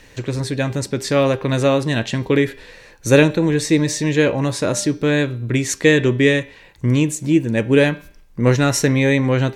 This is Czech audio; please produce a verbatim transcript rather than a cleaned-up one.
Řekl jsem si, udělám ten speciál takhle nezávazně na čemkoliv. Vzhledem k tomu, že si myslím, že ono se asi úplně v blízké době nic dít nebude. Možná se mýlím, možná